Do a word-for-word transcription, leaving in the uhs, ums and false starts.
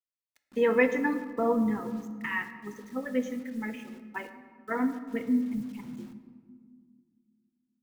The original Bo Knows ad was a television commercial by Vern Whitten and Candy.